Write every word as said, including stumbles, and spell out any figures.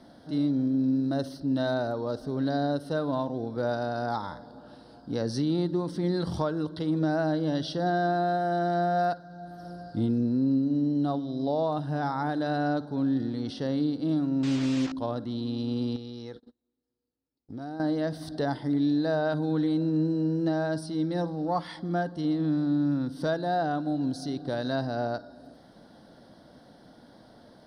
مثنى وثلاث ورباع يزيد في الخلق ما يشاء إن الله على كل شيء قدير. ما يفتح الله للناس من رحمة فلا ممسك لها